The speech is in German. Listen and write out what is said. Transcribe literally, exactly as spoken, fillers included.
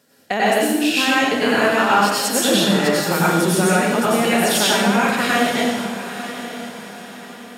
Alison scheint in einer Art Zwischenwelt gefangen zu sein, aus der es scheinbar kein Ende.